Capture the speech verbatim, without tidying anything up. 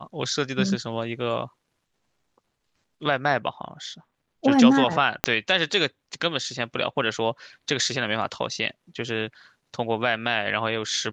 啊，我设计的是嗯，什么一个外卖吧，好像是，就外卖。教做饭，对，但是这个根本实现不了，或者说这个实现了没法套现，就是通过外卖，然后也有食